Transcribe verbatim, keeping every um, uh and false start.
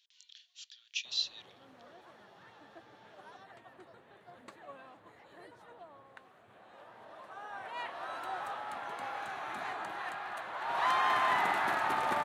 Включи серию.